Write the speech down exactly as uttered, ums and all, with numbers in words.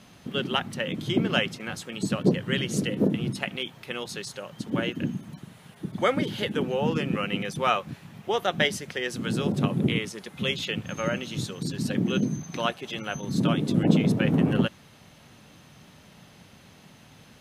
blood lactate accumulating, that's when you start to get really stiff and your technique can also start to waver. When we hit the wall in running as well, what that basically is a result of is a depletion of our energy sources, so blood glycogen levels starting to reduce both in the liver